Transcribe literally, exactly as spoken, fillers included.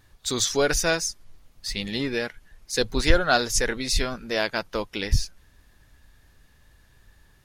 Sus fuerzas, sin líder, se pusieron al servicio de Agatocles.